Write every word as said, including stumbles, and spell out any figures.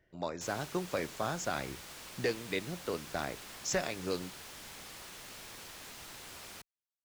mọi giá cũng phải phá giải, đừng để nó tồn tại, sẽ ảnh hưởng